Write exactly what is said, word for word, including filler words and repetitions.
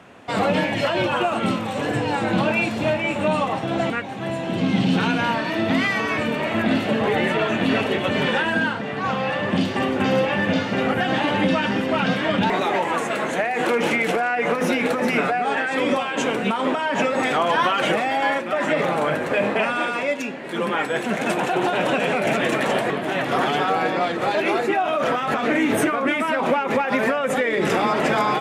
Eccoci, vai, così, così, vai. Ma un bacio? Eh, no, un bacio. Eh, un bacio. Ah, vedi? Ti lo manda. Vai, vai, vai, vai. Fabrizio, Fabrizio, qua, qua di fronte. Ciao, ciao.